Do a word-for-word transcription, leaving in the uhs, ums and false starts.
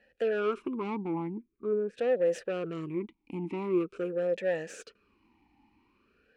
They are often well-born, almost always well-mannered, invariably well-dressed.